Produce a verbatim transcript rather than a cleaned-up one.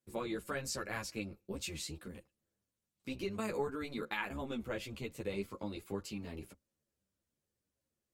If all your friends start asking, what's your secret? Begin by ordering your at-home impression kit today for only fourteen ninety-five.